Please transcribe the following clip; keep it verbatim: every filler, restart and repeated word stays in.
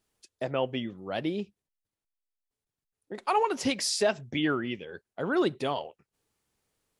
M L B ready. Like, I don't want to take Seth Beer either. I really don't.